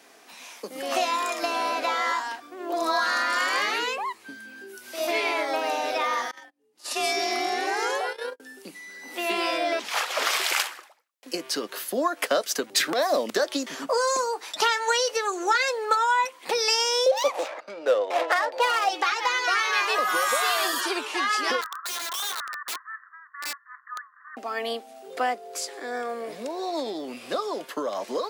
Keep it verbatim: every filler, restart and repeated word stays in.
Fill it up. One. Fill it up. Two. Fill it. It took four cups to drown Ducky. Ooh, can we do one more, please? No. Okay, bye-bye. Bye-bye. Did a good job. Barney, but, um... Oh, no problem.